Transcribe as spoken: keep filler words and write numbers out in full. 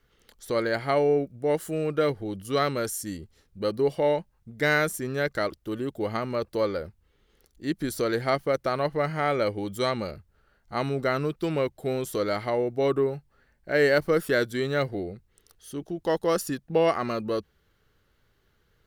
Sɔlehawo bɔ fũu ɖe Ho dua me si gbedoxɔ gã si nye Katoliko hametɔ le. Ipi sɔleha ƒe tanɔƒe hã le Ho dua me. Amugãnuto me koŋ sɔlehawo bɔ ɖo, eye eƒe fiadue nye Ho. Suku kɔkɔ si kpɔ amegbetɔ